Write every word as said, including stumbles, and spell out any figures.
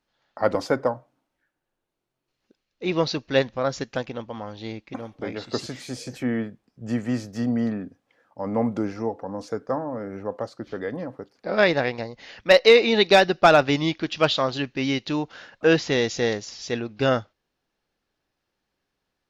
Ah, dans sept ans. Et ils vont se plaindre pendant sept ans qu'ils n'ont pas mangé, qu'ils n'ont pas eu D'accord. Parce que ceci. si, si, si tu divises dix mille en nombre de jours pendant sept ans, euh, je vois pas ce que tu as gagné en fait. Ouais, il n'a rien gagné. Mais eux, ils ne regardent pas l'avenir, que tu vas changer de pays et tout. Eux, c'est, c'est, c'est le gain.